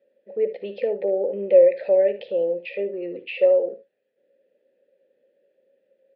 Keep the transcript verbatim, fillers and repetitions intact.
with Vicky Ball in their Carole King tribute show.